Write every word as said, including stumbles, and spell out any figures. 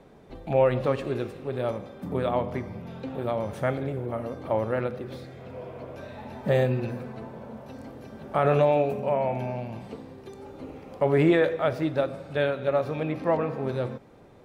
more in touch with the, with the, with our people, with our family, with our, our relatives. And I don't know, um, over here I see that there, there are so many problems with the